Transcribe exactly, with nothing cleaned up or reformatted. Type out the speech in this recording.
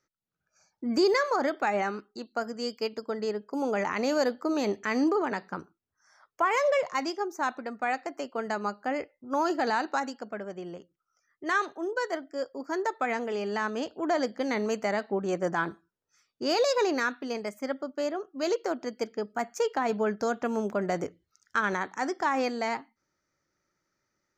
தினம் ஒரு பழம். இப்பகுதியை கேட்டுக்கொண்டிருக்கும் உங்கள் அனைவருக்கும் என் அன்பு வணக்கம். பழங்கள் அதிகம் சாப்பிடும் பழக்கத்தை கொண்ட மக்கள் நோய்களால் பாதிக்கப்படுவதில்லை. நாம் உண்பதற்கு உகந்த பழங்கள் எல்லாமே உடலுக்கு நன்மை தரக்கூடியதுதான். ஏழைகளின் ஆப்பிள் என்ற சிறப்பு பேரும் வெளித்தோற்றத்திற்கு பச்சை காய் போல் தோற்றமும் கொண்டது. ஆனால் அது காயல்ல.